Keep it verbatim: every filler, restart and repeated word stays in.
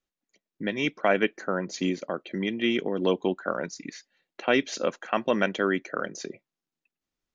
Many private currencies are community or local currencies, types of complementary currency.